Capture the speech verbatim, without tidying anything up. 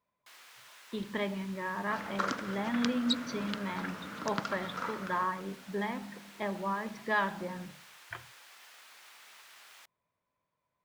Il premio in gara è l'Henley Chain Man, offerto dai Black and White Guardian.